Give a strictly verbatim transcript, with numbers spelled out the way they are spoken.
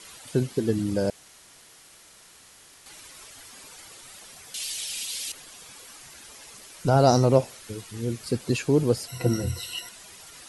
فلفل ال لا لا انا رحت ست شهور بس مكملتش.